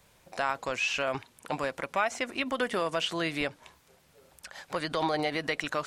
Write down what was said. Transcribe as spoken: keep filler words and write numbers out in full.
також боєприпасів, і будуть важливі повідомлення від декількох